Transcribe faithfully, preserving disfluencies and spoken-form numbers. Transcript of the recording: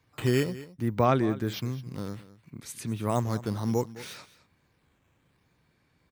Okay, die Bali Edition. Äh, ist ziemlich warm heute in Hamburg.